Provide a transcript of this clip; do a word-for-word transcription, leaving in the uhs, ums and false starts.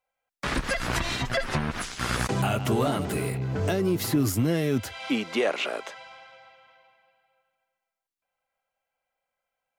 Атланты. Они все знают и держат.